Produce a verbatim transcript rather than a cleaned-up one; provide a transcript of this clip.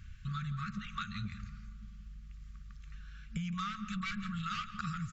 तुम्हारी बात नहीं मानेंगे। ईमान के बाद जब लाख का हर्फ